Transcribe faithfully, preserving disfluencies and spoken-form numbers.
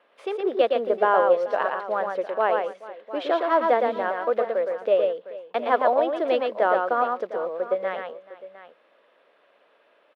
Simply getting the Bawis to act once or twice, we shall have done enough for the first day, and have only to make the dog comfortable for the night.